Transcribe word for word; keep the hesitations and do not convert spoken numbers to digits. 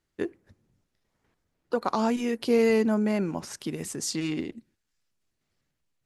とか、ああいう系の麺も好きですし、